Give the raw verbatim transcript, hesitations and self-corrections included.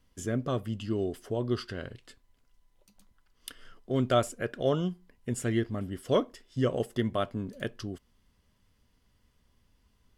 Xampp-Video vorgestellt. Und das Add-on installiert man wie folgt, hier auf dem Button Add to.